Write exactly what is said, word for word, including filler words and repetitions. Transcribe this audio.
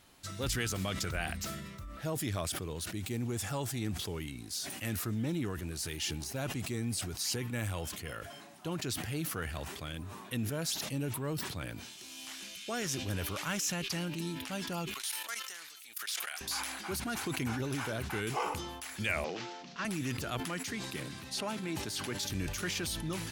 Let's raise a mug to that. Healthy hospitals begin with healthy employees. And for many organizations, that begins with Cigna Healthcare. Don't just pay for a health plan, invest in a growth plan. Why is it whenever I sat down to eat, my dog was right there looking for scraps? Was my cooking really that good? No. I needed to up my treat game, so I made the switch to nutritious milk